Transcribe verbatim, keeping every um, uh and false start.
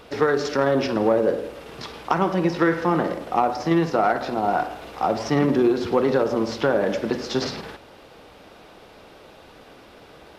It's very strange in a way that I don't think it's very funny. I've seen his act, and I, I've seen him do what he does on stage, but it's just